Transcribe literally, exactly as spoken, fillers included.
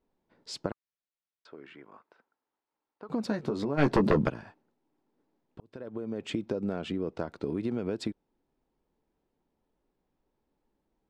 Správať svoj život. Dokonca je to zlé, je to dobré. Potrebujeme čítať náš život takto. Uvidíme veci,